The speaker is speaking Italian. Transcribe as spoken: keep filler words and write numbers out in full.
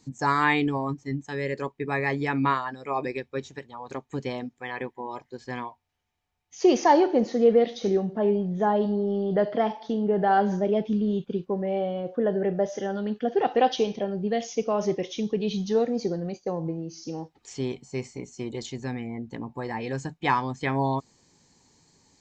zaino, senza avere troppi bagagli a mano, robe che poi ci perdiamo troppo tempo in aeroporto, se no. Sì, sai, io penso di averceli un paio di zaini da trekking da svariati litri, come quella dovrebbe essere la nomenclatura, però c'entrano diverse cose per cinque dieci giorni, secondo me stiamo benissimo. Sì, sì, sì, sì, decisamente, ma poi dai, lo sappiamo, siamo